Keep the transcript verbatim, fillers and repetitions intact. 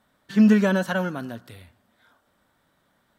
힘들게 하는 사람을 만날 때